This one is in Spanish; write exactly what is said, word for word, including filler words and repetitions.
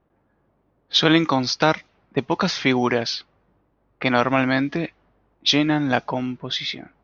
Suelen constar de pocas figuras, que normalmente llenan la composición.